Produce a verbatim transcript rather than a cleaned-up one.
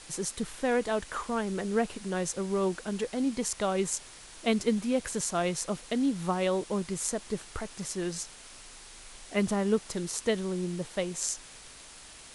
is to ferret out crime and recognize a rogue under any disguise and in the exercise of any vile or deceptive practices. And I looked him steadily in the face.